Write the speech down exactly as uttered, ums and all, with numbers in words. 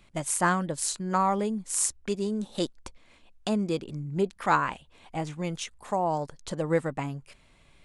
That sound of snarling, spitting hate ended in mid-cry as Wrench crawled to the riverbank.